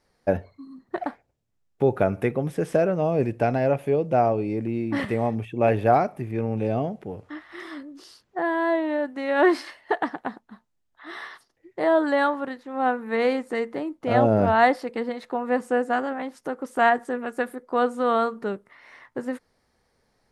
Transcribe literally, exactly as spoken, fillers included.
Pô, cara, não tem como ser sério, não. Ele tá na era feudal e ele tem uma mochila jato e vira um leão, pô. Ai, meu Deus. Eu lembro de uma vez, aí tem tempo, eu Ah, acho, que a gente conversou exatamente de Tokusatsu e você ficou zoando. Você